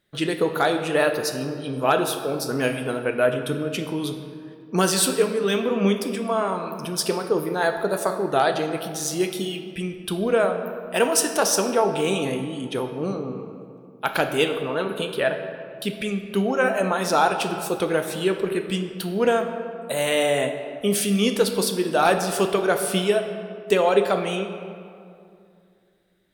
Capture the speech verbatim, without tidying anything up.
Eu diria que eu caio direto, assim, em vários pontos da minha vida, na verdade, em tudo muito incluso. Mas isso eu me lembro muito de, uma, de um esquema que eu vi na época da faculdade, ainda que dizia que pintura... Era uma citação de alguém aí, de algum acadêmico, não lembro quem que era, que pintura é mais arte do que fotografia, porque pintura é infinitas possibilidades e fotografia, teoricamente...